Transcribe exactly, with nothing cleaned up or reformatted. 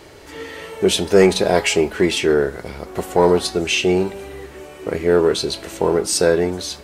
There's some things to actually increase your uh, performance of the machine. Right here where it says performance settings.